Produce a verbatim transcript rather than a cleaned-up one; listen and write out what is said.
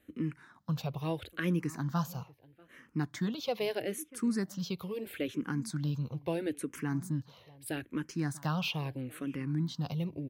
und verbraucht einiges an Wasser. Natürlicher wäre es, zusätzliche Grünflächen anzulegen und Bäume zu pflanzen, sagt Matthias Garschagen von der Münchner L M U.